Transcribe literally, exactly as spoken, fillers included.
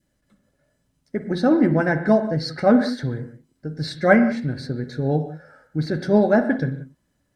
It was only when I got this close to it that the strangeness of it all was at all evident.